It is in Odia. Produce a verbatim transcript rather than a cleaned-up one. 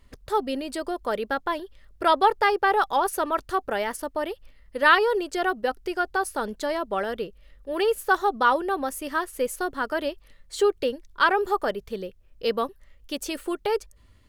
ଅର୍ଥ ବିନିଯୋଗ କରିବା ପାଇଁ ପ୍ରବର୍ତ୍ତାଇବାର ଅସମର୍ଥ ପ୍ରୟାସ ପରେ ରାୟ ନିଜର ବ୍ୟକ୍ତିଗତ ସଞ୍ଚୟ ବଳରେ ଉଣେଇଶ ଶହ ବାଉନ ମସିହା ଶେଷ ଭାଗରେ ସୁଟିଂ ଆରମ୍ଭ କରିଥିଲେ ଏବଂ କିଛି ଫୁଟେଜ୍